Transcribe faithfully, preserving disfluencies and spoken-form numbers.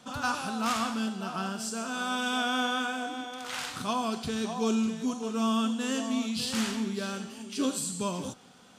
احلى من عسل خاک گلگون را نمیشویند جز با